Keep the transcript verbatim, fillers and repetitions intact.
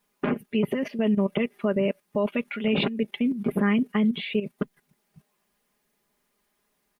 These pieces were noted for their perfect relation between design and shape.